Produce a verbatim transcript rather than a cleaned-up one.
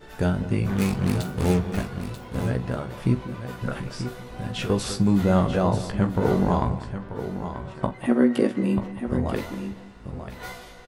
God, they made me old man. And I done feel nice. That she'll smooth out all temporal wrong. Temporal wrong. Don't ever give me the light. The light.